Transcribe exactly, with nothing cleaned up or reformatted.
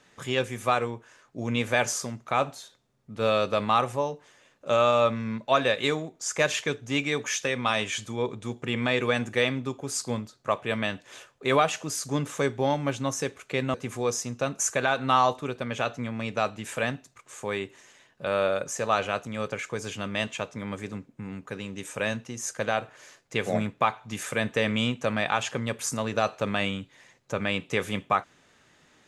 reavivar o, o universo um bocado da, da Marvel. Um, olha, eu, se queres que eu te diga, eu gostei mais do, do primeiro Endgame do que o segundo, propriamente. Eu acho que o segundo foi bom, mas não sei porque não ativou assim tanto. Se calhar na altura também já tinha uma idade diferente, porque foi, uh, sei lá, já tinha outras coisas na mente, já tinha uma vida um, um bocadinho diferente e se calhar teve um impacto diferente em mim também. Acho que a minha personalidade também, também teve impacto